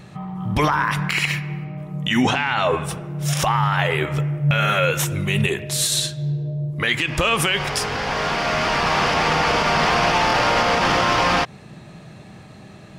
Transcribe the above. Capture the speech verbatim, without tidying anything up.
Black, you have five Earth minutes. Make it perfect.